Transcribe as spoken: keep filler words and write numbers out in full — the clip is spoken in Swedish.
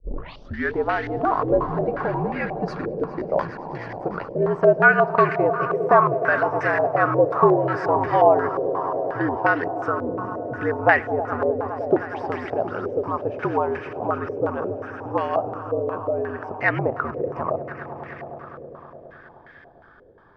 Det är varje dag, men, men det kommer ju beslutas förstås. Elisabeth, har du något konkret exempel, alltså en motion som har bifallits som blev verkligen stort som förändras, så att man förstår om man lyssnar nu vad, vad, vad liksom ännu mer konkret kan vara?